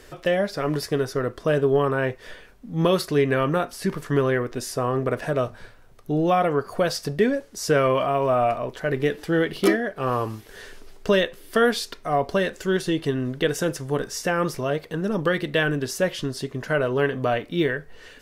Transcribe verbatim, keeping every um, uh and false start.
up there, so I'm just going to sort of play the one I mostly know. I'm not super familiar with this song, but I've had a lot of requests to do it, so I'll uh, I'll try to get through it here. Um, play it first. I'll play it through so you can get a sense of what it sounds like, and then I'll break it down into sections so you can try to learn it by ear.